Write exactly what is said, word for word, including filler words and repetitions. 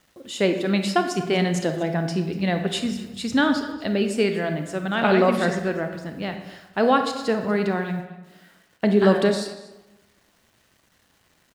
shaped. I mean, she's obviously thin and stuff like on T V, you know, but she's she's not emaciated or anything. So I mean, I, I, I love think her. She's a good represent. Yeah, I watched Don't Worry, Darling, and you and loved it.